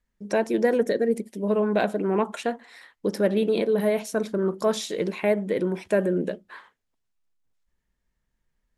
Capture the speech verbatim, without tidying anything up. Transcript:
بتاعتي، وده اللي تقدري تكتبه لهم بقى في المناقشة، وتوريني ايه اللي هيحصل في النقاش الحاد المحتدم ده.